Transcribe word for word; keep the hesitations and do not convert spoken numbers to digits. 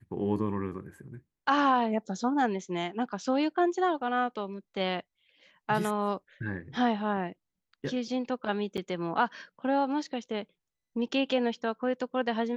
王道のルートですよね。ああ、やっぱそうなんですね。なんかそういう感じなのかなと思って、あじの、はい。はいはい。いや求人とか見てても、あ、これはもしかして未経験の人はこういうところで始